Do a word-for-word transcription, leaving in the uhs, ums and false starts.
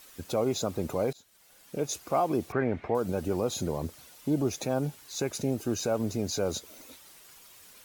to tell you something twice, it's probably pretty important that you listen to him. Hebrews ten, sixteen through seventeen says,